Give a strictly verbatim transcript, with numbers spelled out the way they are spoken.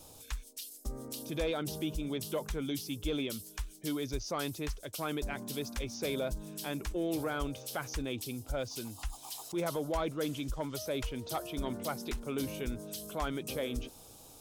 Today I'm speaking with Doctor Lucy Gilliam, who is a scientist, a climate activist, a sailor, and all-round fascinating person. We have a wide-ranging conversation touching on plastic pollution, climate change,